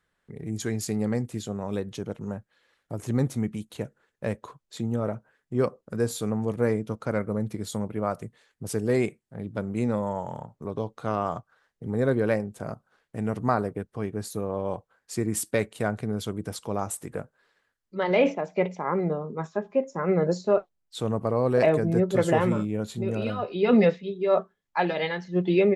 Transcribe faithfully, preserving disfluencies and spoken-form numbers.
I suoi insegnamenti sono legge per me, altrimenti mi picchia. Ecco, signora, io adesso non vorrei toccare argomenti che sono privati, ma se lei il bambino lo tocca in maniera violenta, è normale che poi questo si rispecchia anche nella sua vita scolastica. Ma lei sta scherzando? Ma sta scherzando? Adesso Sono parole è che ha un mio detto suo problema. figlio, Io, signora. io, io, mio figlio, allora, innanzitutto io e mio